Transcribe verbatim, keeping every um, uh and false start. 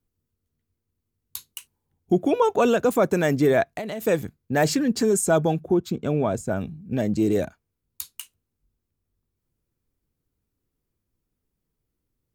Hukumar ƙwallon ƙafa ta Najeriya N F F na shirin canza sabon kocin 'yan wasan Najeriya.